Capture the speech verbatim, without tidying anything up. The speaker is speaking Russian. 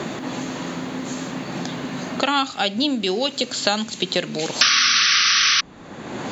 крах одним биотик санкт петербург.